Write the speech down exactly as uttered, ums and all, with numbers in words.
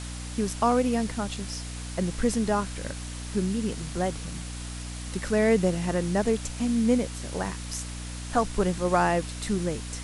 He was already unconscious, and the prison doctor, who immediately bled him, declared that had another ten minutes elapsed, help would have arrived too late.